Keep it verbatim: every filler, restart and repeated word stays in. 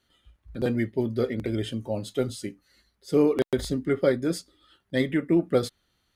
and then we put the integration constancy. So let's simplify this. Negative two plus